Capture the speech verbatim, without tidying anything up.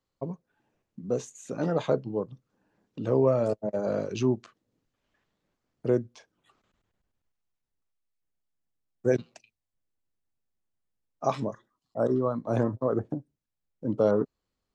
طبعًا، بس أنا باحبه برضه، اللي هو جوب. ريد. ريد. أحمر. أيوًا، أيوًا هو ده. أنت